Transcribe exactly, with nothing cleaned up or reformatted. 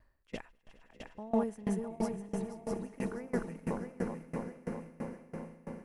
Jeff, Jeff, Jeff. Always and always. We could agree or